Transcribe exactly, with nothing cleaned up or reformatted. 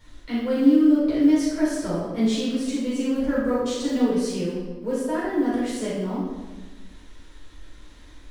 And when you looked at Miss Cristel and she was too busy with her brooch to notice you, was that another signal?